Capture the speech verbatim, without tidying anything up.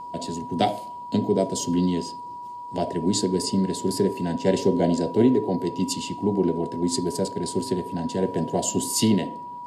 acest lucru, dar încă o dată subliniez. Va trebui să găsim resursele financiare și organizatorii de competiții și cluburile vor trebui să găsească resursele financiare pentru a susține